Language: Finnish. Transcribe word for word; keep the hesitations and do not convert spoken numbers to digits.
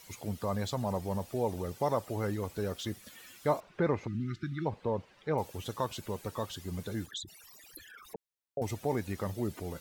eduskuntaan ja samana vuonna puolueen varapuheenjohtajaksi ja perussuomalaisten johtoon elokuussa kaksituhattakaksikymmentäyksi. Nousu politiikan huipulle